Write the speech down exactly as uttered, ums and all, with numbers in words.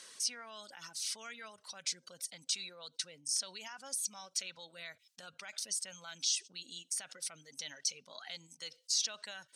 six-year-old, I have four-year-old quadruplets, and two-year-old twins. So we have a small table where the breakfast and lunch we eat separate from the dinner table. And the Shtoka